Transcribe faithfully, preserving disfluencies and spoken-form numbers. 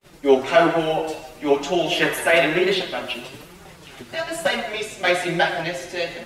your cohort, your tall ships, say in leadership functions. They're the same may seem mechanistic and